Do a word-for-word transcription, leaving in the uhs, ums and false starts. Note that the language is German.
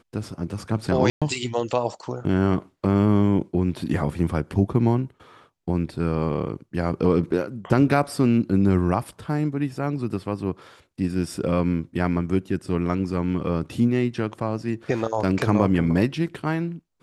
Das, das gab es ja Oh auch ja, noch. Digimon war auch cool. Ja, äh, und ja, auf jeden Fall Pokémon. Und äh, ja, äh, dann gab es so ein, eine Rough Time, würde ich sagen. So, das war so dieses, ähm, ja, man wird jetzt so langsam äh, Teenager quasi. Genau, Dann kam bei genau, mir genau. Magic rein.